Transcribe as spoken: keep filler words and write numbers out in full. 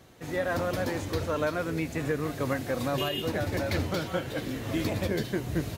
GRR वाला race course वाला ना, तो नीचे जरूर कमेंट करना भाई को क्या ठीक है।